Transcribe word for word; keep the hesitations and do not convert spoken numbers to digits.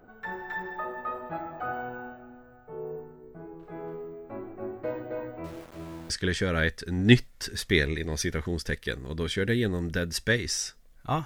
Jag skulle köra ett nytt spel inom citationstecken och då körde jag igenom Dead Space. Ja,